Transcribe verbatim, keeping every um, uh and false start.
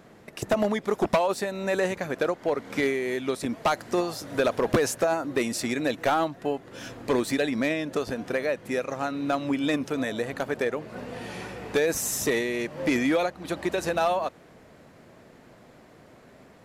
Aquí estamos muy preocupados en el eje cafetero porque los impactos de la propuesta de incidir en el campo, producir alimentos, entrega de tierras andan muy lento en el eje cafetero. Entonces se pidió a la Comisión Quinta del Senado